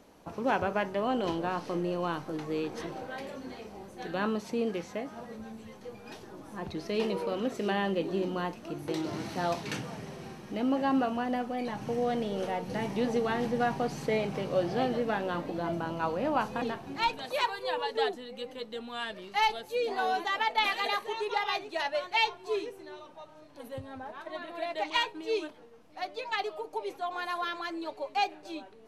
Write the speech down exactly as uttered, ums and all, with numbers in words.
Akulu ababaddewo ono ng'akomyewo akoze eki? Tebamusindise akyuse yunifoomu simala ng'egirimu atikidde mu nsawo. Ne mugamba mwana gwe nakuwoninga dda juzi wanzibako ssente ozo nziba nga nkugamba nga weewakana. Ekki abadde ategekedde mwami. Ekki ndowooza abadde ayagala kudibya bajjabe. Ekki ekki ekki nga likukubisa omwana wa mwannyoko. Ekki